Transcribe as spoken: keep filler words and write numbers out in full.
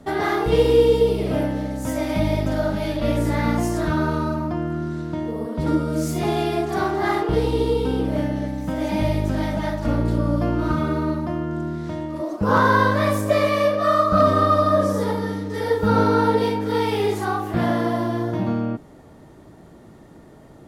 La vie, c'est dorer les instants, aux douces et tendres amis, fais trêve à ton tourment. Pourquoi rester morose devant les prés en fleurs?